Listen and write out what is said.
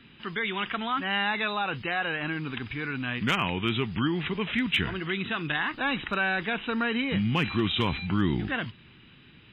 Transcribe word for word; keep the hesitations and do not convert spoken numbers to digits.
For beer, you want to come along? Nah, I got a lot of data to enter into the computer tonight. Now there's a brew for the future. Want me to bring you something back? Thanks, but I got some right here. Microsoft Brew. You got a